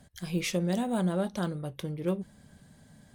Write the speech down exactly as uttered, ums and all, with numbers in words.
Ah'ishomero abaana bataano nibatungire obu